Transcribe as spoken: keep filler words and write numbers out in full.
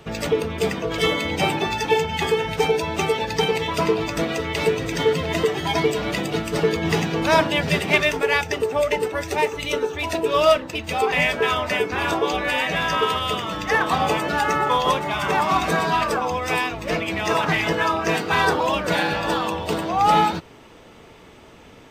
I've never been to heaven, but I've been told it's the first class city in the streets of gold. Keep your hand on them, how hold right on. Hold right on. Hold right on. Keep your hand on them, how hold right on.